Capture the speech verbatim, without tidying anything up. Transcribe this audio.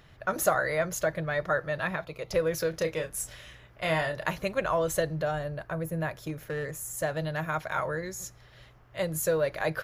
I'm sorry, I'm stuck in my apartment. I have to get Taylor Swift tickets. And I think when all is said and done, I was in that queue for seven and a half hours. And so, like, I